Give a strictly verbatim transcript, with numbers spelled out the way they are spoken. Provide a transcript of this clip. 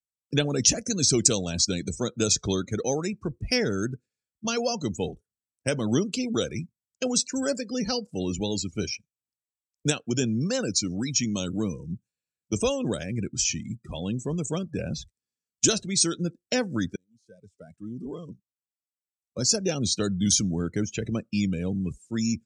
Now, when I checked in this hotel last night, the front desk clerk had already prepared my welcome folder, had my room key ready, and was terrifically helpful as well as efficient. Now, within minutes of reaching my room, the phone rang, and it was she calling from the front desk just to be certain that everything was satisfactory with the room. I sat down and started to do some work. I was checking my email and the free